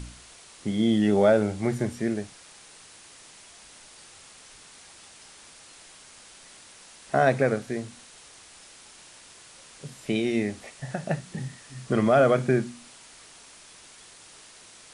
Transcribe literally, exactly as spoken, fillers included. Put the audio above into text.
Sí, igual, muy sensible. Ah, claro, sí. Sí, normal, aparte,